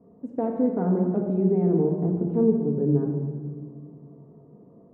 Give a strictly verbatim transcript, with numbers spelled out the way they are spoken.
Factory farmers abuse animals and put chemicals in them.